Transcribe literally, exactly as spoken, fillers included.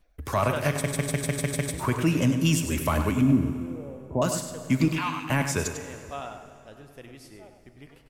Product X quickly and easily find what you need. Plus, you can count on access to